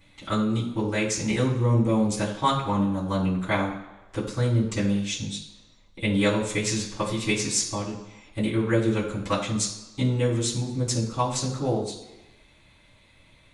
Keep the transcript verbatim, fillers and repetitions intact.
Unequal legs and ill-grown bones that haunt one in a London crowd, the plain intimations, in yellow faces, puffy faces spotted, and irregular complexions, in nervous movements and coughs and colds.